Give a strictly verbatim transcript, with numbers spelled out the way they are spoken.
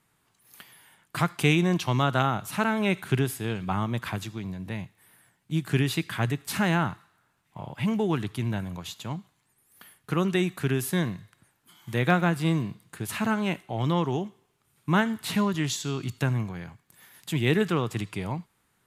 각 개인은 저마다 사랑의 그릇을 마음에 가지고 있는데 이 그릇이 가득 차야 어, 행복을 느낀다는 것이죠. 그런데 이 그릇은 내가 가진 그 사랑의 언어로만 채워질 수 있다는 거예요. 좀 예를 들어 드릴게요.